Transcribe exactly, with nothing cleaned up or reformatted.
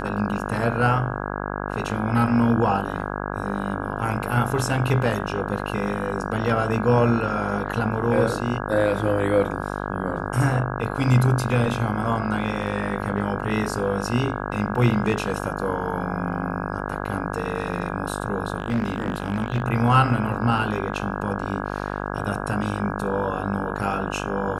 dall'Inghilterra, fece un anno uguale, eh, anche- ah, forse anche peggio perché sbagliava dei gol eh, clamorosi. Eh, eh, so, mi ricordo, mi ricordo. Eh, E quindi tutti già dicevano Madonna che, che abbiamo preso, sì, e poi invece è stato un attaccante mostruoso. Quindi Mm. secondo me il primo anno è normale che c'è un po' di adattamento al nuovo calcio,